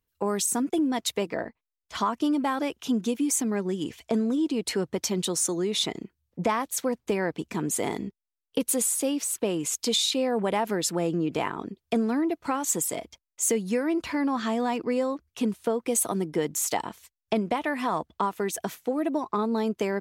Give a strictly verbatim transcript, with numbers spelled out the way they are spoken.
or something much bigger, talking about it can give you some relief and lead you to a potential solution. That's where therapy comes in. It's a safe space to share whatever's weighing you down and learn to process it so your internal highlight reel can focus on the good stuff. And BetterHelp offers affordable online therapy